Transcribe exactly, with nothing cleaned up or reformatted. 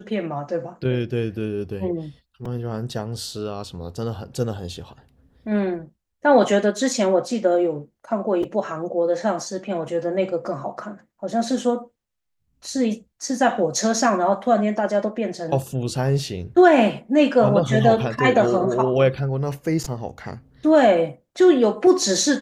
片嘛，对吧？对对对对对，嗯他们很喜欢僵尸啊什么的，真的很真的很喜欢。嗯，但我觉得之前我记得有看过一部韩国的丧尸片，我觉得那个更好看，好像是说是一是在火车上，然后突然间大家都变哦，成，《釜山行》对，那个哦，我觉得那很好看，对，拍的我我我很好。也看过，那非常好看。对，就有不只是